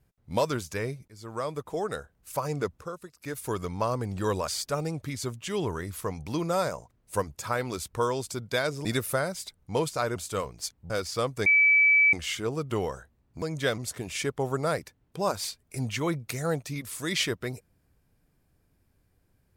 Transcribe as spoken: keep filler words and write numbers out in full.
Mother's Day is around the corner. Find the perfect gift for the mom in your life. Stunning piece of jewelry from Blue Nile. From timeless pearls to dazzling. Need it fast? Most item stones has something she'll adore. Gems can ship overnight. Plus, enjoy guaranteed free shipping